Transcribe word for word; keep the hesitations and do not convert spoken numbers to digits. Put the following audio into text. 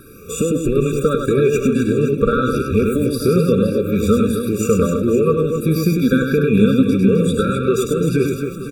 Sob o plano estratégico de longo prazo, reforçando a nova visão institucional do órgão, que seguirá caminhando de mãos dadas com o